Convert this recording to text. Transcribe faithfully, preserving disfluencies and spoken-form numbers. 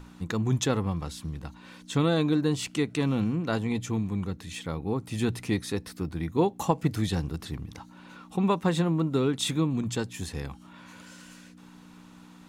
그러니까 문자로만 받습니다. 전화 연결된 식객께는 나중에 좋은 분과 드시라고 디저트 케이크 세트도 드리고 커피 두 잔도 드립니다. 혼밥하시는 분들 지금 문자 주세요.